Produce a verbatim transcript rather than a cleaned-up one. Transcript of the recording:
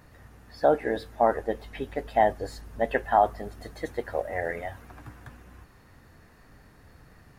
Soldier is part of the Topeka, Kansas Metropolitan Statistical Area.